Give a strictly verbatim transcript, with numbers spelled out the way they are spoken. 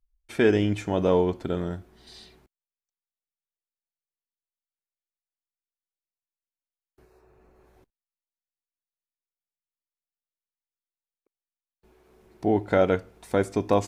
diferente uma da outra, né? Pô, cara, faz total